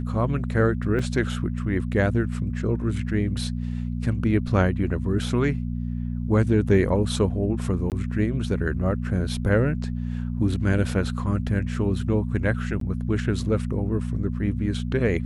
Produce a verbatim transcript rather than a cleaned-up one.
common characteristics which we have gathered from children's dreams can be applied universally, whether they also hold for those dreams that are not transparent, whose manifest content shows no connection with wishes left over from the previous day.